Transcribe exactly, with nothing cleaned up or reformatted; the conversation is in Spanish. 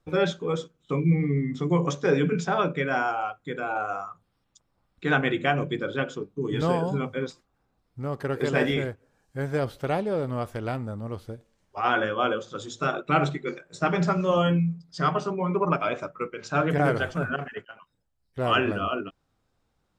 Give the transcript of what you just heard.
¿Sabes? Cos- Son, son, co- hostia, yo pensaba que era, que era, que era americano, Peter Jackson, tú, y es, es, No, es, no, creo que es él de es allí. de, es de Australia o de Nueva Zelanda, no lo sé. Vale, vale, ostras, sí está. Claro, es que estaba pensando en. Se me ha pasado un momento por la cabeza, pero pensaba que Peter Claro, Jackson era americano. claro, Hala, claro. hala.